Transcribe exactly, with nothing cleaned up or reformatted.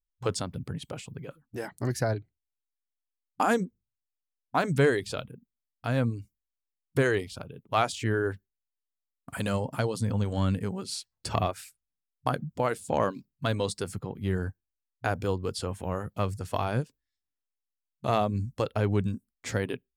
put something pretty special together. Yeah, I'm excited. I'm, I'm very excited. I am very excited. Last year, I know I wasn't the only one. It was tough. My, by far, my most difficult year at BuildWitt so far of the five. Um, but I wouldn't trade it